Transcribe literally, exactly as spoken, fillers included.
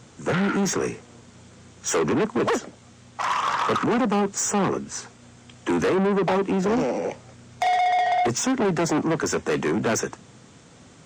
very easily. So do liquids. But what about solids? Do they move about easily? It certainly doesn't look as if they do, does it?